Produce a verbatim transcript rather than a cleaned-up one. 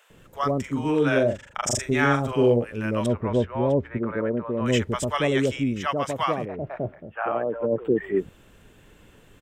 quanti gol ha segnato il nostro prossimo ospite collegamento con noi, c'è Pasquale Iachini. Ciao Pasquale. Ciao a tutti.